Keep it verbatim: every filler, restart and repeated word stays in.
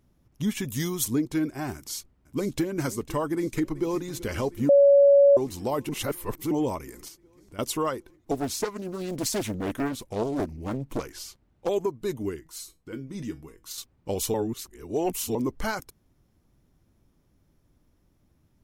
You should use LinkedIn Ads. LinkedIn has the targeting capabilities to help you reach the world's largest professional audience. That's right, over seventy million decision makers all in one place. All the big wigs, then medium wigs. Also, it won't on the path.